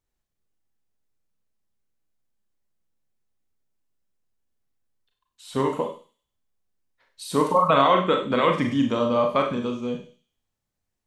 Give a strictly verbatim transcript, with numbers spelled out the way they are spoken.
سوفا. سوفا ده انا قلت ده انا قلت جديد، ده ده فاتني ده ازاي؟